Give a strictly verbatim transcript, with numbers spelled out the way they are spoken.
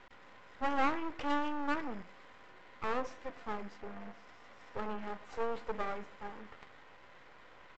"Why are you carrying money?" asked the tribesman when he had finished the boy's bag.